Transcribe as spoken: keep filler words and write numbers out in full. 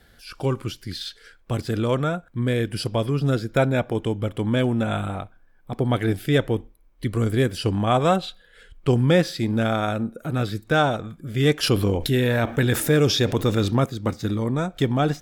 στους κόλπους της Μπαρτσελώνα, με τους οπαδούς να ζητάνε από τον Μπερτομέου να απομακρυνθεί από την προεδρία της ομάδας, το Μέση να αναζητά διέξοδο και απελευθέρωση από τα δεσμά της Μπαρτσελώνα, και μάλιστα